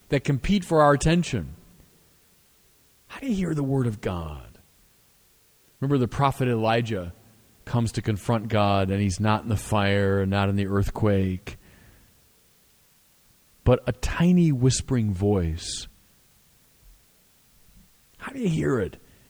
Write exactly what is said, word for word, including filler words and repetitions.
that compete for our attention. How do you hear the word of God? Remember, the prophet Elijah comes to confront God, and he's not in the fire and not in the earthquake. But a tiny whispering voice. How do you hear it?